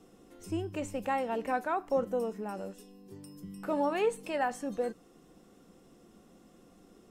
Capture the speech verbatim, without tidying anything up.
sin que se caiga el cacao por todos lados. Como veis, queda súper